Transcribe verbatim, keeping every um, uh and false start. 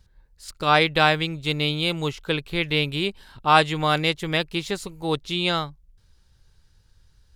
Skydiving जनेहियें मुश्कल खेढें गी अजमाने च में किश संकोची आं।